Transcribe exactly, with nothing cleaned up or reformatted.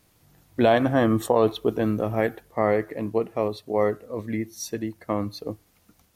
Blenheim falls within the Hyde Park and Woodhouse ward of Leeds City Council.